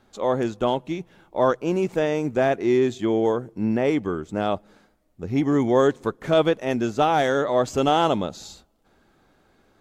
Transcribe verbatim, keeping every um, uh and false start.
or his donkey, or anything that is your neighbor's. Now, the Hebrew words for covet and desire are synonymous.